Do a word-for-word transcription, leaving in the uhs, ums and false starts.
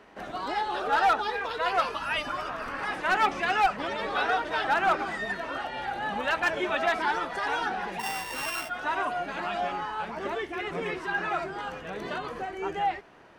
शाहरुख शाहरुख शाहरुख मुलाकात की वजह शाहरुख शाहरुख